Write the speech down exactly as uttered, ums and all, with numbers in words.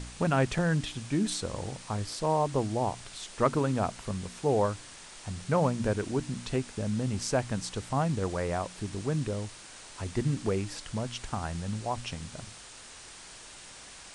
When I turned to do so, I saw the lot struggling up from the floor, and knowing that it wouldn't take them many seconds to find their way out through the window, I didn't waste much time in watching them.